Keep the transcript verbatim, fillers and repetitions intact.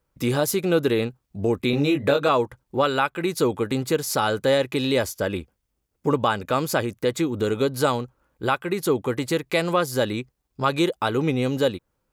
इतिहासीक नदरेन बोटींनी डग आउट वा लांकडी चौकटींचेर साल तयार केल्ली आसताली, पूण बांदकाम साहित्याची उदरगत जावन लांकडी चौकटीचेर कॅनव्हास जाली, मागीर आल्युमिनियम जाली.